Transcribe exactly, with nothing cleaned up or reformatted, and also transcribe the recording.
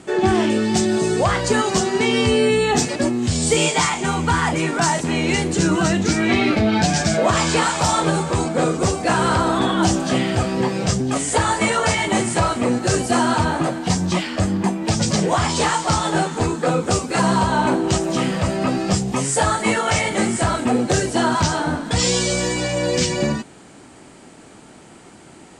Watch over me. See that nobody rides me into a dream. Watch out for the booga-booga. Some you win and some you lose. Watch out for the booga-booga. Some you win and some you lose.